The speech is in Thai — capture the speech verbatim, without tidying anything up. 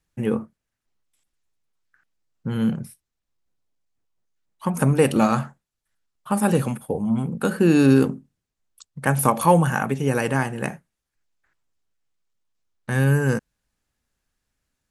อยู่อืมความสำเร็จเหรอความสำเร็จของผมก็คือการสอบเข้ามหาวิทยาลัยได้นี่แหละเออ